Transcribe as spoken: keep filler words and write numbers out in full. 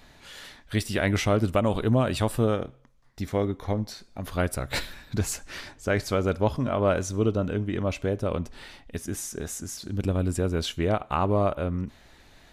richtig eingeschaltet, wann auch immer. Ich hoffe, die Folge kommt am Freitag. Das sage ich zwar seit Wochen, aber es wurde dann irgendwie immer später und es ist, es ist mittlerweile sehr, sehr schwer. Aber ähm,